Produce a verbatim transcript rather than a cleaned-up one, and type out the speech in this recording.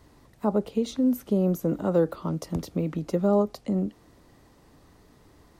Applications, games, and other content may be developed in